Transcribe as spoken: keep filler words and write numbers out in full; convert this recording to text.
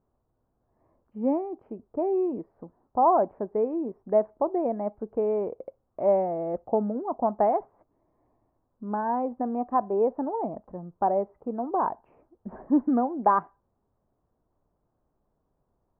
Gente, que isso? Pode fazer isso? Deve poder, né? Porque é comum, acontece, mas na minha cabeça não entra. Parece que não bate. Não dá.